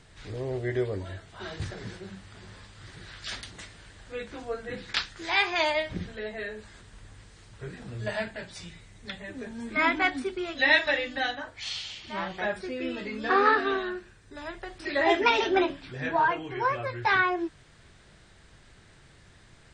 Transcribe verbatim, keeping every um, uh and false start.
Video बन रहा है। बोल दे लहर लहर लहर पेप्सी लहर पेप्सी पिएगी। लहर मरिंडा ना, पेप्सी भी मरिंडा। लहर पेप्सी। एक मिनट एक minute. What was the time?